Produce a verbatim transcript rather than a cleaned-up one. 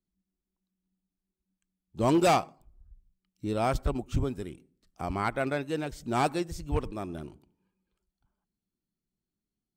దొంగ ఈ రాష్ట్ర ముఖ్యమంత్రి. ఆ మాట అనడానికే నాకు నాకైతే సిగ్గుపడుతున్నాను నేను.